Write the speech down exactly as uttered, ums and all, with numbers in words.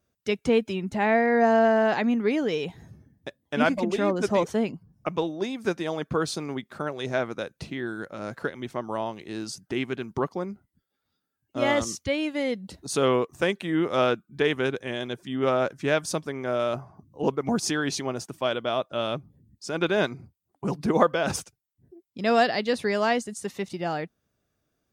dictate the entire, uh, I mean, really, and you I can control this whole the, thing. I believe that the only person we currently have at that tier, uh, correct me if I'm wrong, is David in Brooklyn. Yes, um, David. So thank you, uh, David. And if you uh, if you have something uh, a little bit more serious you want us to fight about, uh, send it in. We'll do our best. You know what? I just realized it's the fifty dollars